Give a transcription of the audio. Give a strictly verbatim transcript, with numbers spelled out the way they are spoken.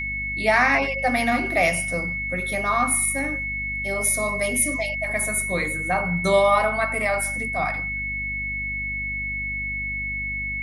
E ai, também não empresto, porque nossa, eu sou bem ciumenta com essas coisas. Adoro material de escritório.